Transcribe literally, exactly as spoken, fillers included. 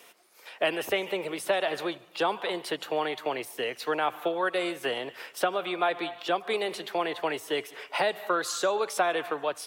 And the same thing can be said as we jump into twenty twenty-six. We're now four days in. Some of you might be jumping into twenty twenty-six head first, so excited for what's